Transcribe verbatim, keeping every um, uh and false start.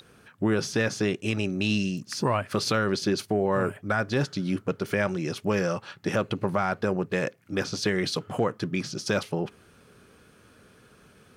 we're assessing any needs right. for services for right. not just the youth, but the family as well, to help to provide them with that necessary support to be successful.